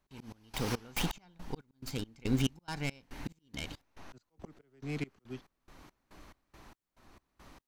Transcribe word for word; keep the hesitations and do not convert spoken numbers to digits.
pe monitorul oficial, urmând să intre în vigoare vineri. În scopul prevenirii producerii